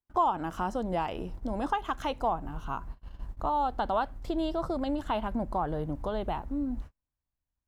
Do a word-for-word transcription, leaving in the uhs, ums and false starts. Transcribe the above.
ก่อนนะคะส่วนใหญ่หนูไม่ค่อยทักใครก่อนนะคะก็แต่แต่ว่าที่นี่ก็คือไม่มีใครทักหนูก่อนเลยหนูก็เลยแบบ